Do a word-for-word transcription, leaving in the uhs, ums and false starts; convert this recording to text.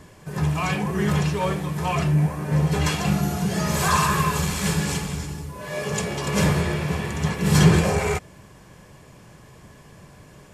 Time for you to join the carnivore.